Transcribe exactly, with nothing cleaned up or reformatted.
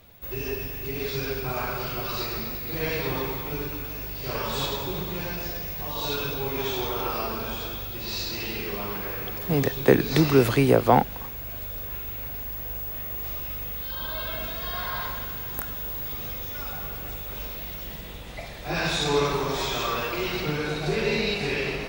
De eerste paragraaf krijg je ook een geldzakboeklet als ze worden zo'n dus het is heel belangrijk. Et le double vrille avant.